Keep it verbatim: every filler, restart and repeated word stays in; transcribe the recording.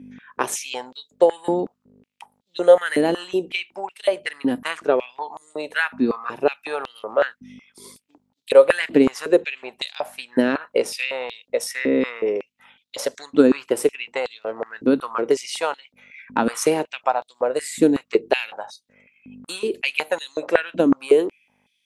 haciendo todo de una manera limpia y pulcra y terminaste el trabajo muy rápido, más rápido de lo normal. Creo que la experiencia te permite afinar ese, ese, ese punto de vista, ese criterio al momento de tomar decisiones. A veces hasta para tomar decisiones te tardas. Y hay que tener muy claro también